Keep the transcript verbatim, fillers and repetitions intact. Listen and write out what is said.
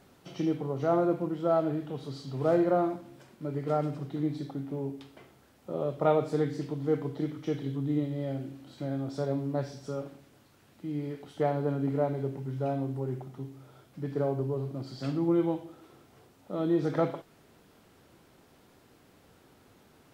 че ние продължаваме да побеждаваме и то с добра игра, надиграваме противници, които а, правят селекции по две, по три, по четири години. Ние сме на седем месеца и успяваме да надиграваме и да побеждаваме отбори, които би трябвало да бъдат на съвсем друго ниво. А, ние за кратко